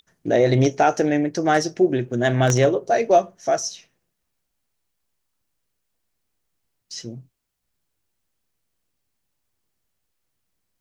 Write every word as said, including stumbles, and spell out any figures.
Daí ia limitar também muito mais o público, né? Mas ia lotar igual, fácil. Sim.